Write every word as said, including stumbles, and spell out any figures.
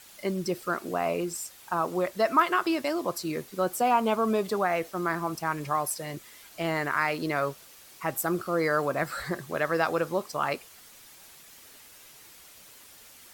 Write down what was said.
in different ways uh, where that might not be available to you. Let's say I never moved away from my hometown in Charleston and I, you know, had some career, whatever, whatever that would have looked like.